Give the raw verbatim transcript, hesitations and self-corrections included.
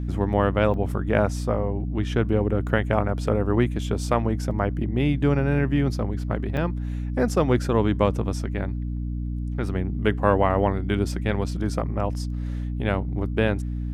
because we're more available for guests. So we should be able to crank out an episode every week. It's just some weeks it might be me doing an interview, and some weeks it might be him, and some weeks it'll be both of us again. Because I mean, a big part of why I wanted to do this again was to do something else, you know, with Ben.